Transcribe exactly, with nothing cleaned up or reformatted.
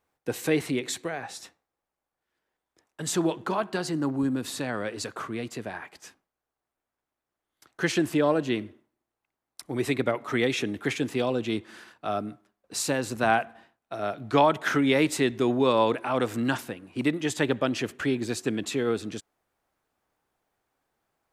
the faith he expressed. And so what God does in the womb of Sarah is a creative act. Christian theology, when we think about creation, Christian theology um, says that uh, God created the world out of nothing. He didn't just take a bunch of pre-existing materials and just